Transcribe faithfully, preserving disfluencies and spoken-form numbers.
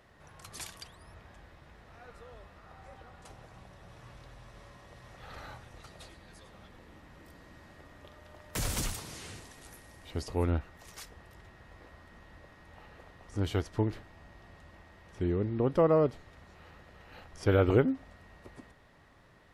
Scheiß Drohne. Was ist denn der Scheißpunkt? Ist der hier unten drunter oder was? Ist der da drin?